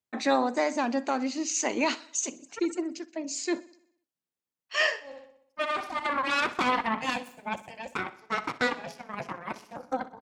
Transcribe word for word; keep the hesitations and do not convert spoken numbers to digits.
之后我在想这到底是谁呀？谁推荐的这本书？这个书我也很有点奇怪，写着想知道他到底是本什么书。